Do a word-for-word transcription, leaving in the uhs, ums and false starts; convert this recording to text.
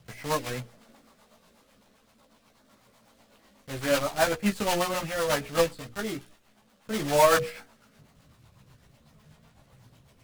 shortly. Is we have a, I have a piece of aluminum here where I drilled some pretty, pretty large